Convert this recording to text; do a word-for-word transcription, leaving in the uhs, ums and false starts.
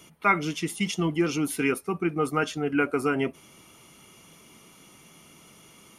также частично удерживает средства, предназначенные для оказания